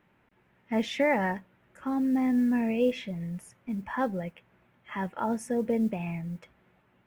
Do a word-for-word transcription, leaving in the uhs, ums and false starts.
Ashura commemorations in public have also been banned.